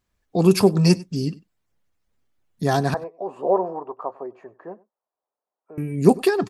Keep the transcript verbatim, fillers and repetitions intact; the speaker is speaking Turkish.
O da çok net değil. Yani hani o zor vurdu kafayı çünkü. Yok yani